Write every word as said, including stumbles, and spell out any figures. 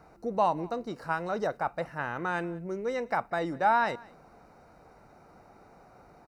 กูบอกมึงต้องกี่ครั้งแล้วอย่ากลับไปหามันมึงก็ยังกลับไปอยู่ได้